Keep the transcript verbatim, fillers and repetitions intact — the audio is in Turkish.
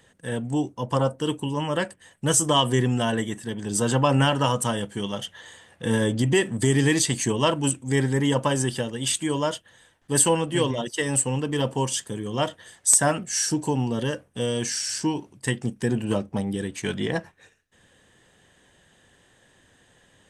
e, bu aparatları kullanarak nasıl daha verimli hale getirebiliriz? Acaba nerede hata yapıyorlar? E, gibi verileri çekiyorlar. Bu verileri yapay zekada işliyorlar ve sonra Hı hı. diyorlar ki en sonunda bir rapor çıkarıyorlar. Sen şu konuları, e, şu teknikleri düzeltmen gerekiyor diye.